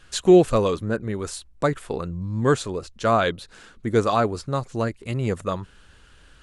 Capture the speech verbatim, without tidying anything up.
Schoolfellows met me with spiteful and merciless jibes, because I was not like any of them.